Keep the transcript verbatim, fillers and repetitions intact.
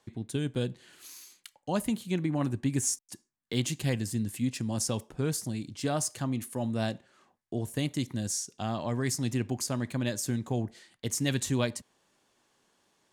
people too. But I think you're going to be one of the biggest educators in the future, myself personally, just coming from that authenticness. Uh, I recently did a book summary coming out soon called It's Never Too Late to